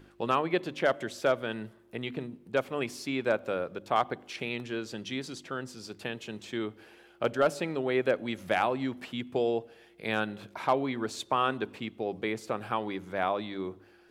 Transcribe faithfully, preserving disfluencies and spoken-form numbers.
Well, now we get to chapter seven, and you can definitely see that the, the topic changes, and Jesus turns his attention to addressing the way that we value people and how we respond to people based on how we value